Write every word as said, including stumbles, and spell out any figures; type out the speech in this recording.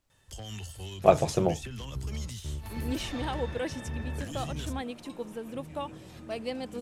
A, forcément. Nieśmiało prosić kibiców o otrzymanie kciuków za zdrówko, bo jak wiemy, to